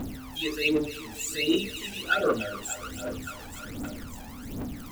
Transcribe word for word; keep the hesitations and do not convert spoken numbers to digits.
He is able to save the uttermost.